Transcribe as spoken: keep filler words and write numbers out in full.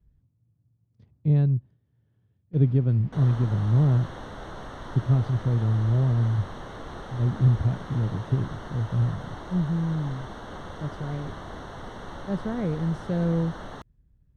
And at a given on a given month, to concentrate on one may impact the other two. Mm-hmm. That's right. That's right. And so